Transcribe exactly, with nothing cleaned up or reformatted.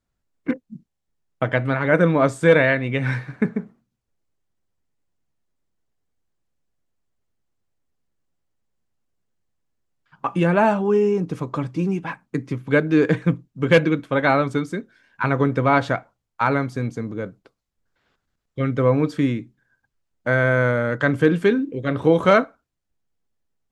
فكانت من الحاجات المؤثرة يعني جدا. آه، يا لهوي انت فكرتيني بقى، انت بجد بجد كنت بتفرج على عالم سمسم. انا كنت بعشق عالم سمسم بجد، كنت بموت فيه. آه كان فلفل وكان خوخة.